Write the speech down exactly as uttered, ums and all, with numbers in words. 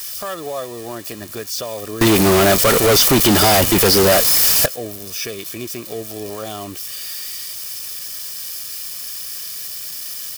Probably why we weren't getting a good solid reading on it, but it was freaking high because of that, that oval shape. Anything oval around